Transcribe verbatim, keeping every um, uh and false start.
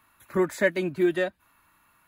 Fruit setting थयुं छे।